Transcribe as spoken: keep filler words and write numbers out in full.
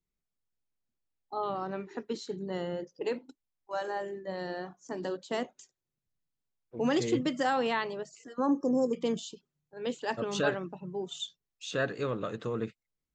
اه انا ما بحبش ال- الكريب ولا السندوتشات، وماليش في اوكي. البيتزا قوي يعني، بس ممكن هي اللي تمشي. انا ماليش في الاكل طب من بره، شرق ما بحبوش. شرقي ولا ايطالي؟